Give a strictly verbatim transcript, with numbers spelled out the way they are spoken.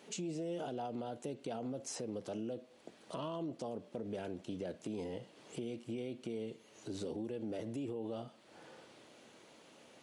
चीज़ें अलामात क़यामत से मुतल्लक आम तौर पर बयान की जाती हैं। एक ये कि ज़हूर महदी होगा,